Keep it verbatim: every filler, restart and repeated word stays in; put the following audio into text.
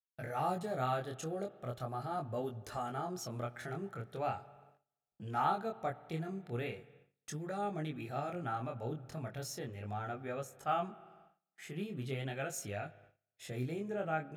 राजराजचोळप्रथमः बौद्धानां संरक्षणं कृत्वा नागपट्टिनम्पुरे चूडामणिविहार नाम बौद्धमठस्य निर्माणव्यवस्थां श्रीविजयनगरस्य शैलेन्द्रराज्ञः